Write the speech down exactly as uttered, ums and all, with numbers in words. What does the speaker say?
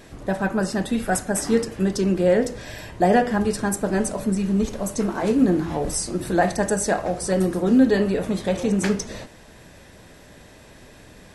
Da fragt man sich natürlich, was passiert mit dem Geld. Leider kam die Transparenzoffensive nicht aus dem eigenen Haus. Und vielleicht hat das ja auch seine Gründe, denn die Öffentlich-Rechtlichen sind